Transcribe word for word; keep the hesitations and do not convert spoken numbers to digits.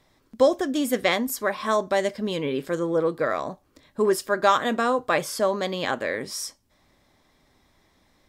Both of these events were held by the community for the little girl, who was forgotten about by so many others.